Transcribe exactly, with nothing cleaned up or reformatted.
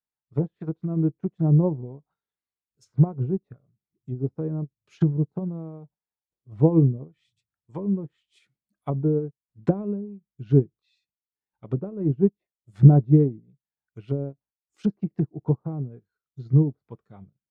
wreszcie zaczynamy czuć na nowo smak życia i zostaje nam przywrócona wolność, wolność, aby dalej żyć, aby dalej żyć w nadziei, że wszystkich tych ukochanych znów spotkamy.